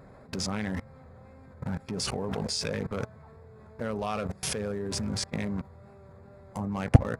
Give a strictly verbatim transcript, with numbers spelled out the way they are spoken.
designer. It feels horrible to say, but there are a lot of failures in this game on my part.